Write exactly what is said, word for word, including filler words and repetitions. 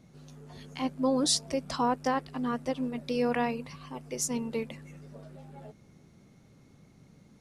At most, they thought that another meteorite had descended.